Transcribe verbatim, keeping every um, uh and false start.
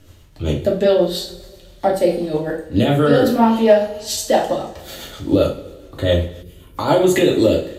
Like, the Bills are taking over. Never. Bills Mafia, step up. Look, okay. I was gonna look.